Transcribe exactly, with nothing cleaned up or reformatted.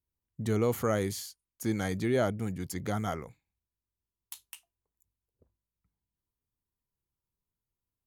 Jollof rice ti Nàìjíríà dùn ju ti Ghana lọ.